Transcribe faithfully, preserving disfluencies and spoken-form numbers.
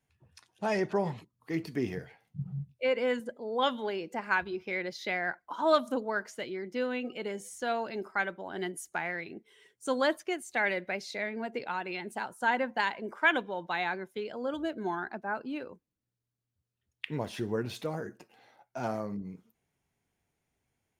Hi, April. Great to be here. It is lovely to have you here to share all of the works that you're doing. It is so incredible and inspiring. So let's get started by sharing with the audience, outside of that incredible biography, a little bit more about you. I'm not sure where to start. Um,